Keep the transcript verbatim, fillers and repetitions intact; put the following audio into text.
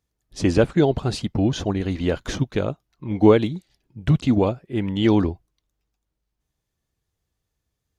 Ses affluents principaux sont les rivières Xuka, Mgwali, Dutiwa et Mnyolo.